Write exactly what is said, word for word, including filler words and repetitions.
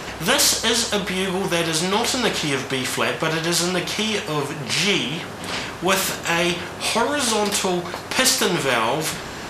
This is a bugle that is not in the key of B flat, but it is in the key of G, with a horizontal piston valve